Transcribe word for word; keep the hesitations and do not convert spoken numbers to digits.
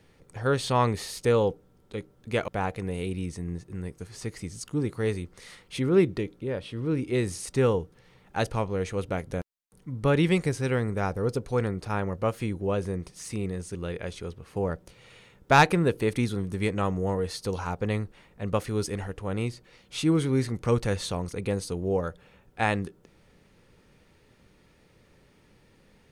her songs still like get back in the eighties and in like the sixties. It's really crazy. She really did. Yeah, she really is still as popular as she was back then. But even considering that, there was a point in time where Buffy wasn't seen as lit as she was before. Back in the fifties, when the Vietnam War was still happening and Buffy was in her twenties, she was releasing protest songs against the war. And